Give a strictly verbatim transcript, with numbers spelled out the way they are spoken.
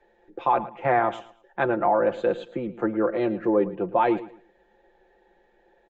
podcasts, and an R S S feed for your Android device.